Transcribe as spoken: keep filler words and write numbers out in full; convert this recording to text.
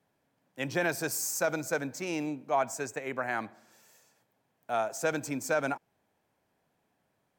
In Genesis seven seventeen, God says to Abraham, uh, seventeen seven,